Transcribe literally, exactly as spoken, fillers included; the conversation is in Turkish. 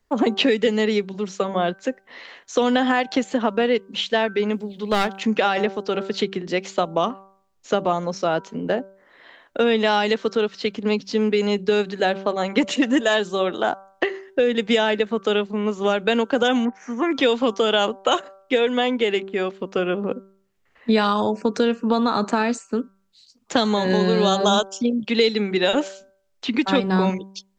Köyde nereyi bulursam artık. Sonra herkesi haber etmişler, beni buldular. Çünkü aile fotoğrafı çekilecek sabah. Sabahın o saatinde. Öyle aile fotoğrafı çekilmek için beni dövdüler falan getirdiler zorla. Öyle bir aile fotoğrafımız var. Ben o kadar mutsuzum ki o fotoğrafta. Görmen gerekiyor o fotoğrafı. Ya o fotoğrafı bana atarsın. Tamam olur Ee, vallahi atayım gülelim biraz. Çünkü çok aynen. komik.